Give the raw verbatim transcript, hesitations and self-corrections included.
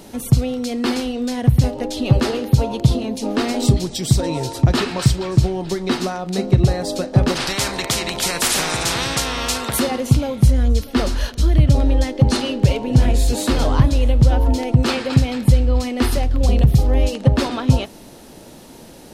And scream your name, matter of fact, I can't wait for your candy rain. So what you saying? I get my swerve on, bring it live, make it last forever. Damn, the kitty cat's time. Daddy, slow down your flow, put it on me like a G, baby, nice and slow. I need a roughneck nigga, Mandingo, and a sack who ain't afraid to pull my hand.